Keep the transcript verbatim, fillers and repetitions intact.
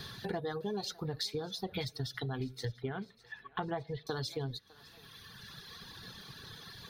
preveure les connexions d'aquestes canalitzacions amb les instal·lacions